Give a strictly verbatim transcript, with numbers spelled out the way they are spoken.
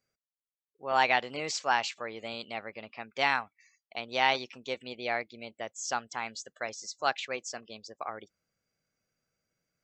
Well, I got a news flash for you. They ain't never going to come down. And yeah, you can give me the argument that sometimes the prices fluctuate. Some games have already